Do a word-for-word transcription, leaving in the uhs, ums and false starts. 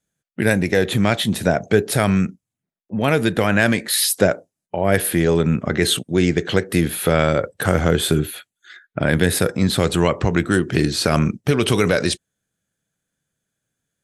we don't need to go too much into that. But um, one of the dynamics that I feel, and I guess we, the collective uh, co-hosts of uh, Investor Inside's The Right Property Group, is um, people are talking about this